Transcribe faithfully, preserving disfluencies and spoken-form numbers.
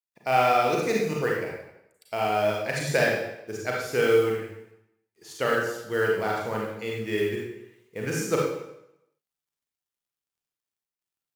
Uh, let's get into the breakdown. Uh, as you said, this episode starts where the last one ended, and this is a